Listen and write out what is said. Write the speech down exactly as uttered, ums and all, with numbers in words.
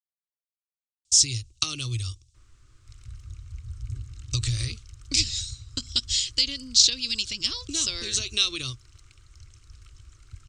See it. Oh, no, we don't. Okay. They didn't show you anything else? No, or? He was like, no, we don't.